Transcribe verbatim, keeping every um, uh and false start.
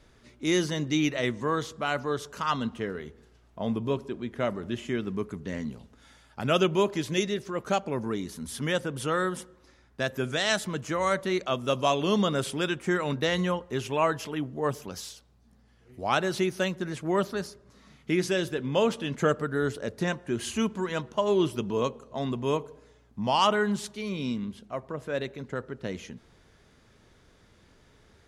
is indeed a verse-by-verse commentary on the book that we cover this year, the book of Daniel. Another book is needed for a couple of reasons. Smith observes that the vast majority of the voluminous literature on Daniel is largely worthless. Why does he think that it's worthless? He says that most interpreters attempt to superimpose the book on the book modern schemes of prophetic interpretation.